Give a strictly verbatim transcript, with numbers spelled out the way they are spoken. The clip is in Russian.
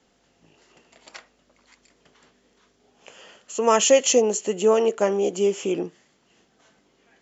сумасшедшие на стадионе комедия фильм